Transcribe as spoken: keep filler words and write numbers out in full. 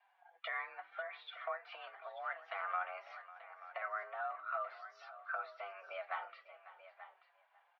During the first fourteen award ceremonies, there were no hosts hosting the event.